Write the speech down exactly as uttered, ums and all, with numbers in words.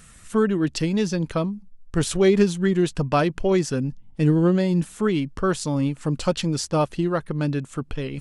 prefer to retain his income, persuade his readers to buy poison, and remain free personally from touching the stuff he recommended for pay.